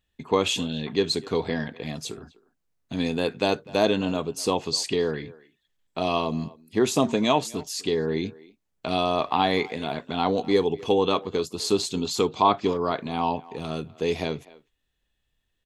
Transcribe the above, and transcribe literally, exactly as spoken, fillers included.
You question it, it gives a coherent answer. I mean, that that that in and of itself is scary. Um, here's something else that's scary. Uh, I and I and I won't be able to pull it up because the system is so popular right now. Uh, they have